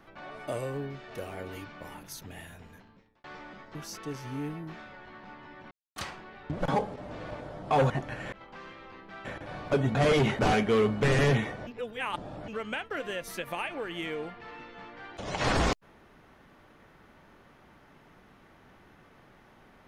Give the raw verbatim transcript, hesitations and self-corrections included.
Oh, darling boxman, just as you. Oh, oh, I just hey, gotta go to bed. Remember this if I were you.